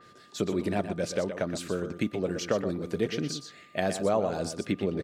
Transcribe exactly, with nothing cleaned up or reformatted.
so that we can have the best outcomes for the people that are struggling with addictions, as well as the people in the